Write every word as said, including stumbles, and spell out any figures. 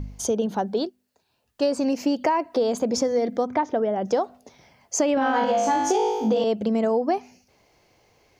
serie infantil, que significa que este episodio del podcast lo voy a dar yo. Soy Eva María Sánchez, de Primero V.